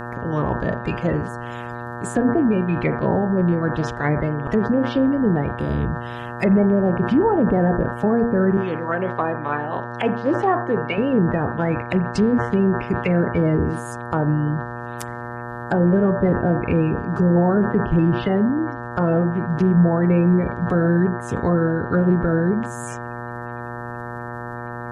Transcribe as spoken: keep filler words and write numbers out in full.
a little bit, because something made me giggle when you were describing there's no shame in the night game. And then you're like, if you want to get up at four thirty and run a five mile, I just have to name that, like, I do think there is um, a little bit of a glorification of the morning birds or early birds.